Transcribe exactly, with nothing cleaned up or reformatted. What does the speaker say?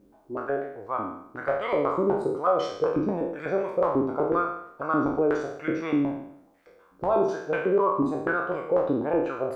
модель вам, на котором находится клавиша переключения режимов работы котла, она же клавиша включения, клавиша регулировки температуры комнаты горячего